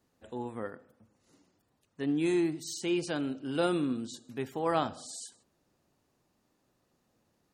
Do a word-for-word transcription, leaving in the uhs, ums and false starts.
over. The new season looms before us.